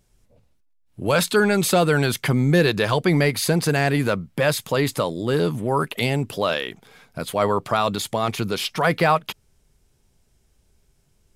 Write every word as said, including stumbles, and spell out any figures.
Western and Southern is committed to helping make Cincinnati the best place to live, work, and play. That's why we're proud to sponsor the Strikeout